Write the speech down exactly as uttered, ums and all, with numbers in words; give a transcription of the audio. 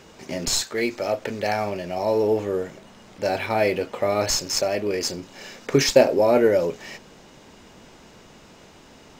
and scrape up and down and all over that hide, across and sideways, and push that water out.